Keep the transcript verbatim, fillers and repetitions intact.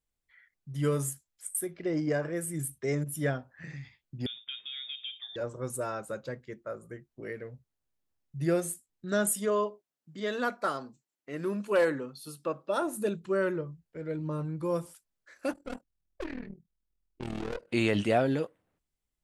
Dios se creía resistencia. Dios rosadas a chaquetas de cuero. Dios nació bien latam, en un pueblo, sus papás del pueblo, pero el man goth. Y el diablo.